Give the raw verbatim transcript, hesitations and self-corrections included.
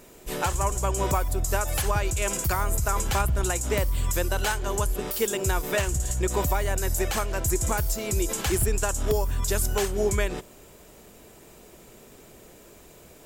Around Bangobatu, that's why I'm constant bastard like that. Vendalanga was we killing na veng. Nikovaya na zipanga zipatini. Isn't that war just for women?